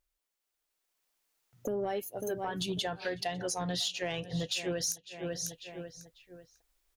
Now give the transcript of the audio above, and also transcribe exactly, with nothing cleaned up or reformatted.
The life of the bungee jumper dangles on a string in the truest, truest, truest, truest.